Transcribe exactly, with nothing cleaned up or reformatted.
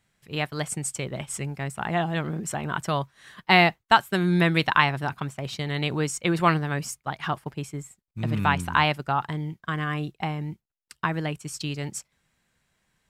if he ever listens to this and goes like, oh, I don't remember saying that at all. Uh, that's the memory that I have of that conversation. And it was it was one of the most like helpful pieces of mm. advice that I ever got. And and I um I relate to students